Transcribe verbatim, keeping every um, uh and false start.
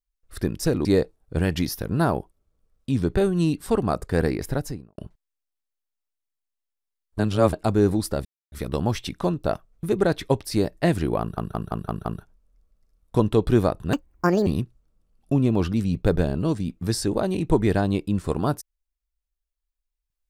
W tym celu je Register Now i wypełnij formatkę rejestracyjną. Aby w ustawieniach wiadomości konta wybrać opcję Everyone. Konto prywatne uniemożliwi P B N owi wysyłanie i pobieranie informacji